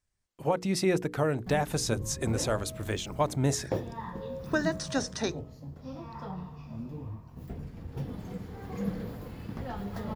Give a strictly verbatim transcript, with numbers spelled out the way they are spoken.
What do you see as the current deficits in the service provision? What's missing? Well, let's just take